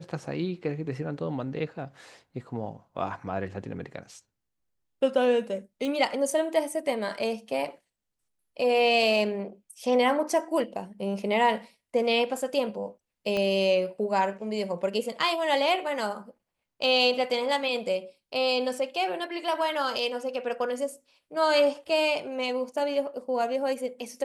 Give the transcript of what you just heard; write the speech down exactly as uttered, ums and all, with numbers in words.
estás ahí, querés que te sirvan todo en bandeja. Y es como, ah, madres latinoamericanas. Totalmente. Y mira, no solamente es ese tema, es que eh, genera mucha culpa en general tener pasatiempo, eh, jugar un videojuego, porque dicen, ay, bueno, leer, bueno, eh, entretienes la mente, eh, no sé qué, ver una película, bueno, eh, no sé qué, pero conoces, no, es que me gusta video- jugar videojuegos, dicen, eso te